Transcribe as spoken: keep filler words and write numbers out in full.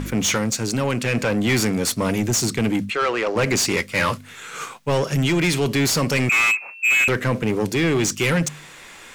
Insurance has no intent on using this money. This is going to be purely a legacy account. Well, annuities will do something their company will do is guarantee